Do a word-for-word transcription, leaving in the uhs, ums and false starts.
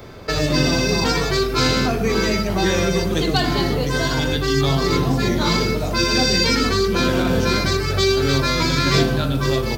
C'est pas le même que ça. Le dimanche. Alors,